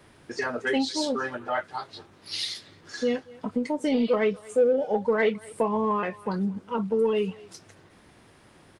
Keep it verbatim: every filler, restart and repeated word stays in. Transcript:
Is he on the bridge just screaming dark toxin? Yeah, I think I was in grade four or grade five when a boy